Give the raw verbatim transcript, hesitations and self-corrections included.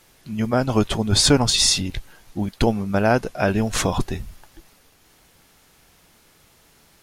Newman retourne seul en Sicile, où il tombe malade à Leonforte.